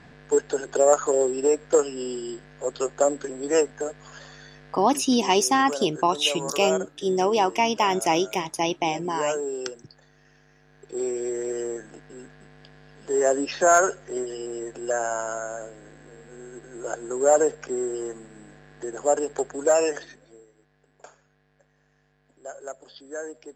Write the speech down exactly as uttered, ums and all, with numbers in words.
puestos de trabajo directos y otros tanto indirectos。嗰次喺沙田博泉徑見到有雞蛋仔、格仔餅賣。de avisar eh, la, los lugares que de los barrios populares, eh, la, la posibilidad de que